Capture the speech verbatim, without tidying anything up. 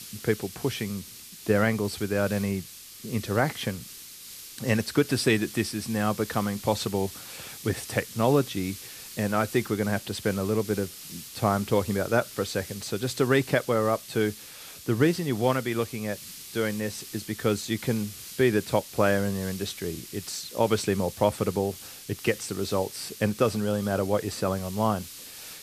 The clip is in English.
people pushing their angles without any interaction. And it's good to see that this is now becoming possible with technology. And I think we're going to have to spend a little bit of time talking about that for a second. So just to recap where we're up to, the reason you want to be looking at doing this is because you can be the top player in your industry. It's obviously more profitable, it gets the results, and it doesn't really matter what you're selling online.